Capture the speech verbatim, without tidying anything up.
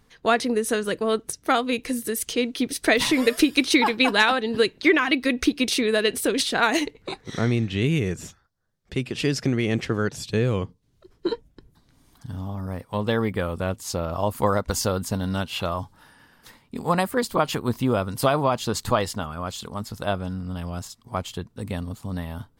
Watching this, I was like, well, it's probably because this kid keeps pressuring the Pikachu to be loud and like, you're not a good Pikachu that it's so shy. I mean, geez. Pikachus can be introverts too. All right. Well, there we go. That's uh, all four episodes in a nutshell. When I first watched it with you, Evan, so I watched this twice now. I watched it once with Evan, and then I watched, watched it again with Linnea.